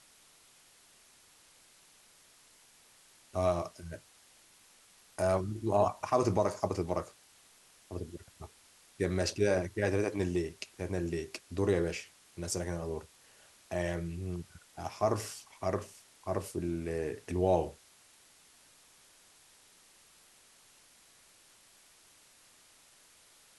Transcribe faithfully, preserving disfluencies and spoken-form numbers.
اه آه، آه، حبة البركة حبة البركة حبة البركة آه. كده ماشي، كده كده تلاتة اتنين ليك، تلاتة اتنين ليك. دور يا باشا. انا اسالك انا دور. آم، حرف حرف حرف ال... الواو.